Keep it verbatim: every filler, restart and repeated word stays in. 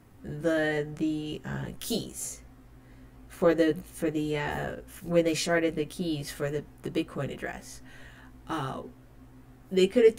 the the uh, keys for the for the uh, when they sharded the keys for the the Bitcoin address. Uh, they could have